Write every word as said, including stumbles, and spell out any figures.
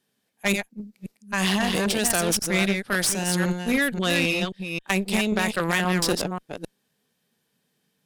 I I had interest. I was a creative person. Weirdly, I came back around to the